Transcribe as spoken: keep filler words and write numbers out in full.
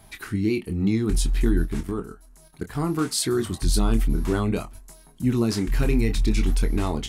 to create a new and superior converter. The Convert series was designed from the ground up, utilizing cutting-edge digital technology